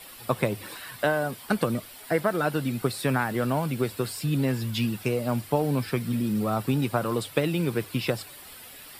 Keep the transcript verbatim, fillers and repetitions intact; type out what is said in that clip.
Ok, uh, Antonio, hai parlato di un questionario, no? Di questo SINESG, che è un po' uno scioglilingua, quindi farò lo spelling per chi ci ascolta.